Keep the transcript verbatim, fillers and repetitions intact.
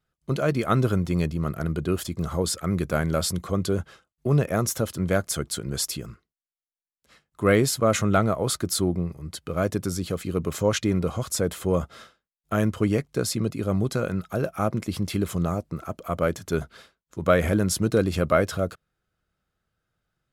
und all die anderen Dinge, die man einem bedürftigen Haus angedeihen lassen konnte, ohne ernsthaft in Werkzeug zu investieren. Grace war schon lange ausgezogen und bereitete sich auf ihre bevorstehende Hochzeit vor, ein Projekt, das sie mit ihrer Mutter in allabendlichen Telefonaten abarbeitete, wobei Helens mütterlicher Beitrag